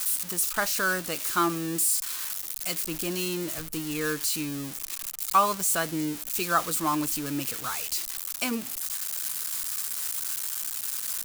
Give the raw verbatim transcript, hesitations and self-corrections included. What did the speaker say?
this pressure that comes at the beginning of the year to all of a sudden figure out what's wrong with you and make it right. And